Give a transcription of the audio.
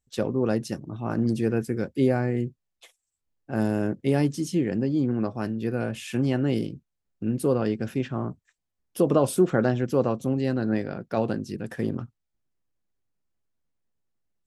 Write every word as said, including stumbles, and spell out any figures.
角度来讲的话，你觉得这个 A I， 呃 A I 机器人的应用的话，你觉得十年内能做到一个非常做不到 super， 但是做到中间的那个高等级的，可以吗？